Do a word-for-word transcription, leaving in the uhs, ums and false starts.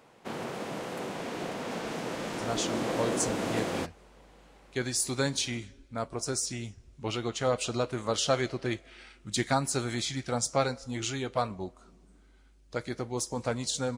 z naszym Ojcem w niebie. Kiedyś studenci na procesji Bożego Ciała przed laty w Warszawie, tutaj w Dziekance, wywiesili transparent: niech żyje Pan Bóg. Takie to było spontaniczne.